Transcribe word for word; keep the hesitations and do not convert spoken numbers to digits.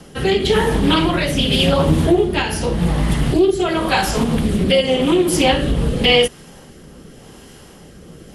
A la fecha no hemos recibido un caso, un solo caso de denuncia de